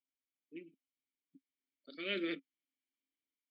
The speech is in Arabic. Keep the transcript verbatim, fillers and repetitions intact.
خلاص